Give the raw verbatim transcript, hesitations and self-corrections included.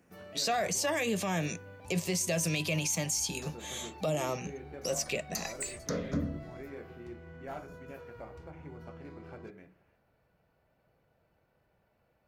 Sorry, sorry if I'm if this doesn't make any sense to you, but um, let's get back.